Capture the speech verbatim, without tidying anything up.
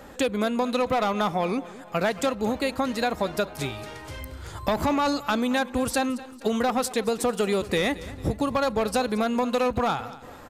বিমানবন্দৰৰ পৰা ৰাওনা হ'ল ৰাজ্যৰ বহুকেইখন জিলাৰ হজযাত্ৰী। অসম আল আমিনা টুৰছ এণ্ড উমৰাহ ট্ৰেভেলছৰ জৰিয়তে শুকুৰবাৰে বৰঝাৰ বিমানবন্দৰৰ পৰা